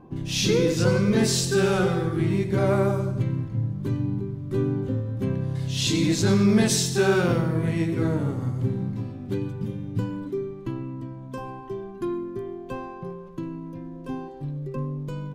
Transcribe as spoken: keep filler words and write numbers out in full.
She's a mystery girl. She's a mystery girl.